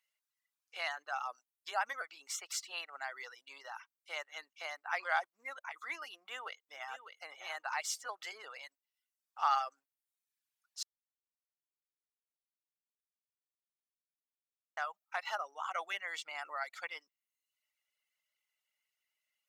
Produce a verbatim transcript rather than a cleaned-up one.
And, um, yeah, I remember being sixteen when I really knew that. And, and, and I, I really, I really knew it, man. Knew it, and, and I still do. And, um, you know, I've had a lot of winters, man, where I couldn't